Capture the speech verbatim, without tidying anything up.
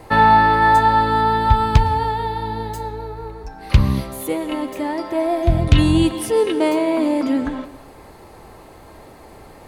背中で見つめる